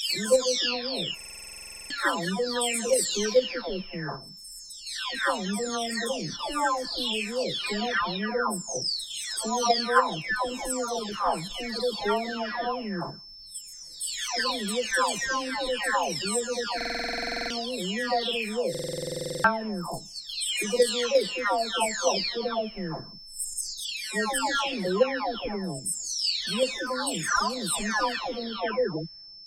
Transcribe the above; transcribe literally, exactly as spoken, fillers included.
운전대신에는 특히 운전요원들의 기억을 쓰고 있습니다. 특히 운전요원들은 신고 같은 무기에 돈의 장비를 놓고 중요단계와 집단 폭력으로부터 학생들을 보호하는 역할을 합니다. 하지만 미역과 피난처를 미역으로 사용하는 인민자들을 위해 하면서 이들의 기억을 취소할 수밖에 없게 되었습니다. 여성학생 논란을 살펴보면 미역 시장은 지금 정치 학생들까지